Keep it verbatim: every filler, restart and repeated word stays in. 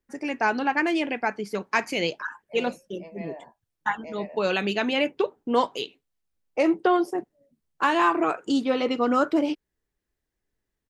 que le está dando la gana y en repartición H D. Que lo siento mucho. No puedo, la amiga mía eres tú, no él. Entonces, agarro y yo le digo, no, tú eres